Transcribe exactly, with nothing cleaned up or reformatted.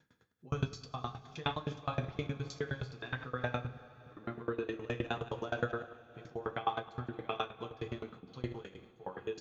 was uh, challenged by the king of Assyria, Sennacherib. Remember, they laid out the letter before God, turned to God, and looked to him completely for his